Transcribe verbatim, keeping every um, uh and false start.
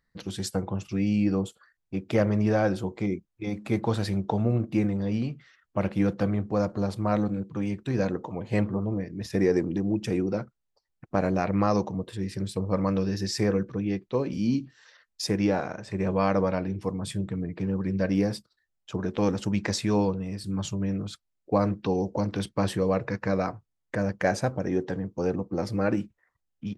están construidos, eh, qué amenidades o qué, qué, qué cosas en común tienen ahí, para que yo también pueda plasmarlo en el proyecto y darlo como ejemplo, ¿no? Me, me sería de, de mucha ayuda para el armado, como te estoy diciendo, estamos armando desde cero el proyecto y sería, sería bárbara la información que me, que me brindarías, sobre todo las ubicaciones, más o menos cuánto, cuánto espacio abarca cada, cada casa para yo también poderlo plasmar y, y,